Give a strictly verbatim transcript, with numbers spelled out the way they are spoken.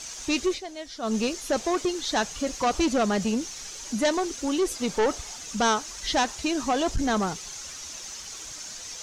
পিটিশনের সঙ্গে supporting সাক্ষ্যের copy জমা দিন, যেমন পুলিশ রিপোর্ট বা সাক্ষীর হলফনামা।